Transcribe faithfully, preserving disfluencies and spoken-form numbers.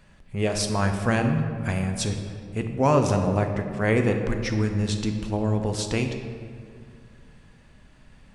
"Yes, my friend," I answered. "It was an electric ray that put you in this deplorable state."